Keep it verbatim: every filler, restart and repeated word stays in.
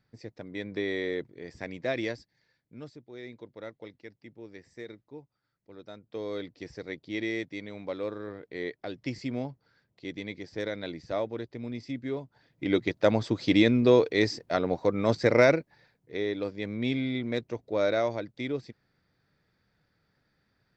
también de eh, sanitarias, no se puede incorporar cualquier tipo de cerco, por lo tanto el que se requiere tiene un valor eh, altísimo que tiene que ser analizado por este municipio, y lo que estamos sugiriendo es a lo mejor no cerrar eh, los diez mil metros cuadrados al tiro, sino